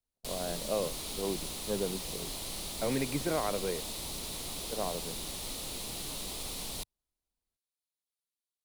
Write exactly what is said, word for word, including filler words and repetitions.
اه سعودي، ندى مش سعودي. او من الجزيره العربيه. الجزيره العربيه.